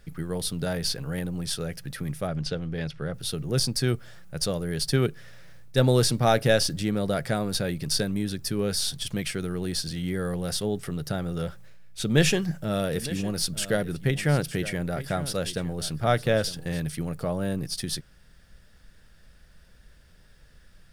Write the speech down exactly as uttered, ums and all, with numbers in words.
We roll some dice and randomly select between five and seven bands per episode to listen to. That's all there is to it. demolistenpodcast at gmail dot com is how you can send music to us. Just make sure the release is a year or less old from the time of the submission. Uh, if submission. you want to subscribe uh, to the Patreon, it's patreon dot com slash demolistenpodcast. And if you want to call in, it's two six